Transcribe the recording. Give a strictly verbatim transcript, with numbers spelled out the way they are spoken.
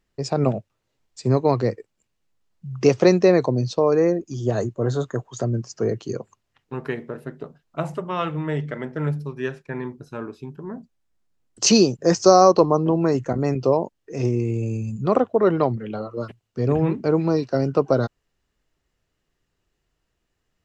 esa no, sino como que de frente me comenzó a doler y ya, y por eso es que justamente estoy aquí, Doc. Ok, perfecto. ¿Has tomado algún medicamento en estos días que han empezado los síntomas? Sí, he estado tomando un medicamento, eh, no recuerdo el nombre, la verdad, pero un- Ujú. era un medicamento para